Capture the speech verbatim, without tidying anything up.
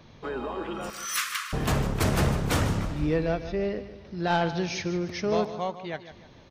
یه دفعه لرزش شروع شد. با خاک یک